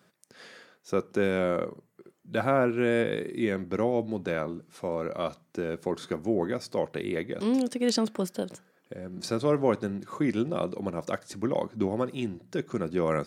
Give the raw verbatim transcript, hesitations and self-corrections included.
Så att eh, det här eh, är en bra modell för att eh, folk ska våga starta eget. Mm, jag tycker det känns positivt. Eh, sen så har det varit en skillnad om man haft aktiebolag. Då har man inte kunnat göra